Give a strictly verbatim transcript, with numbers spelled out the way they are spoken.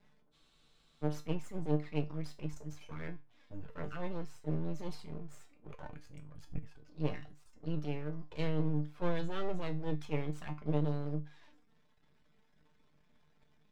more spaces and create more spaces for, for artists and musicians. We always need more spaces. Yes, we do. And for as long as I've lived here in Sacramento,